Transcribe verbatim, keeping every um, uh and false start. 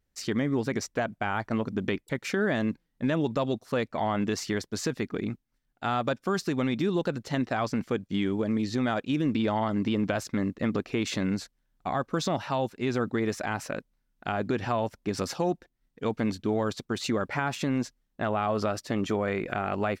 Here, maybe we'll take a step back and look at the big picture, and, and then we'll double click on this year specifically. Uh, but firstly, when we do look at the ten thousand foot view, and we zoom out even beyond the investment implications, our personal health is our greatest asset. Uh, good health gives us hope. It opens doors to pursue our passions and allows us to enjoy uh, life